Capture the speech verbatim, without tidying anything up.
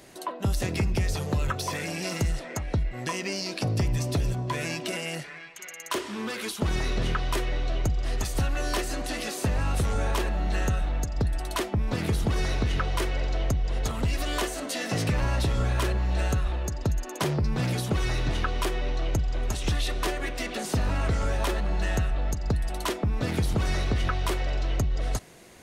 No second guessing what I'm saying. Baby, you can take this to the bank and make us wait. It's time to listen to yourself right now. Make us wait. Don't even listen to these guys right now. Make us wait. Let's trash it buried deep inside right now. Make us wait.